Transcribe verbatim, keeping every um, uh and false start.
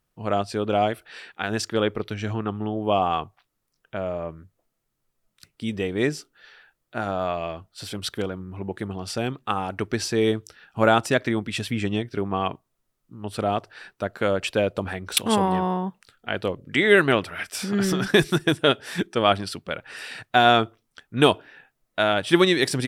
Horacio Drive a je skvělý, protože ho namlouvá uh, Keith Davis uh, se svým skvělým hlubokým hlasem a dopisy Horácia, který mu píše svý ženě, kterou má moc rád, tak čte Tom Hanks osobně. Oh. A je to Dear Mildred. Mm. to, to vážně super. Uh, no, uh, čili oni, jak jsem